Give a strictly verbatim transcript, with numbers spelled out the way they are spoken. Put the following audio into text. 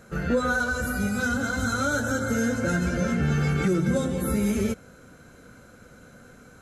ว่าสิมาเจอกันอยู่ท้องสี